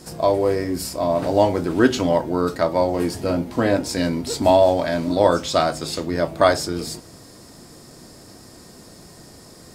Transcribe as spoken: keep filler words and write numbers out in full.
Always, um, along with the original artwork, I've always done prints in small and large sizes, so we have prices